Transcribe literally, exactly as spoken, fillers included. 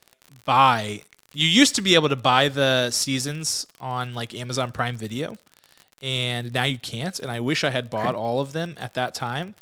buy. You used to be able to buy the seasons on like Amazon Prime Video, and now you can't. And I wish I had bought all of them at that time